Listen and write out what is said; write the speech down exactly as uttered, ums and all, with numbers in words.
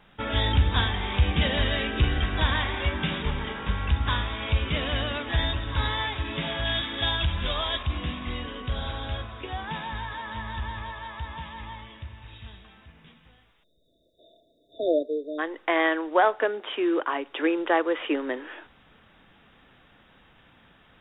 Hello, everyone, and welcome to I Dreamed I Was Human.